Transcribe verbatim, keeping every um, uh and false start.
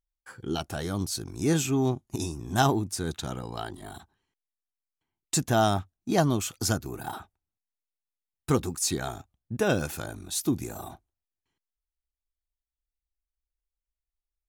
latającym jeżu i nauce czarowania. Czyta Janusz Zadura. Produkcja D F M Studio.